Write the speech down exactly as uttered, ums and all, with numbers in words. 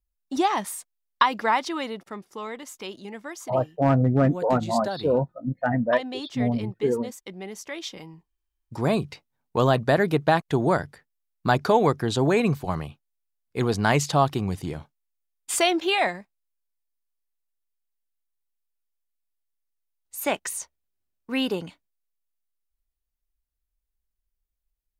Yes, I graduated from Florida State I University. finally went What by did you study? myself and came I back this majored morning in feeling. business administration. Great. Well, I'd better get back to work. My coworkers are waiting for me. It was nice talking with you. Same here. six. Reading.